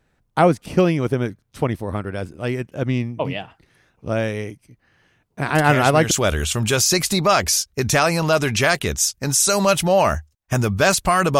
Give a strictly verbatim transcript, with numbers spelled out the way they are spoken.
I was killing it with him at twenty-four hundred. As like, it, I mean, oh yeah, like I, I don't know. I like sweaters from just sixty bucks, Italian leather jackets, and so much more. And the best part about